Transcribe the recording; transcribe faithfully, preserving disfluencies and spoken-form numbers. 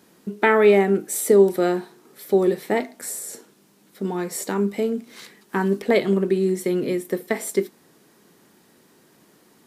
Barry M Silver Foil Effects for my stamping, and the plate I'm going to be using is the Festive